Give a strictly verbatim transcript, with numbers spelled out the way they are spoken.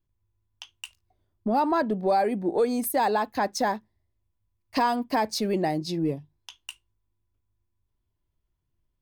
Muhammadu Buhari bụ onyeisi ala kacha ka nka chịrị Naịjirịa.